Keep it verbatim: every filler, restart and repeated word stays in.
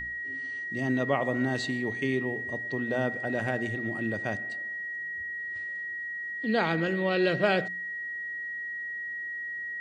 لأن بعض الناس يحيل الطلاب على هذه المؤلفات. نعم، المؤلفات